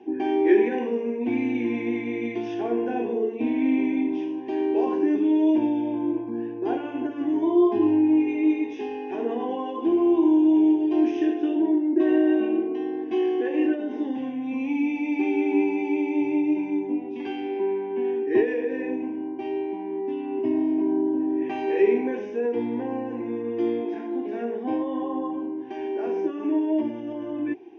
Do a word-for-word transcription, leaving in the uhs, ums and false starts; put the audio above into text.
گریمون هیچ خندمون هیچ باخته بود برندمون هیچ تنها گوش تو مونده غیر از اون هیچ. ای ای مثل من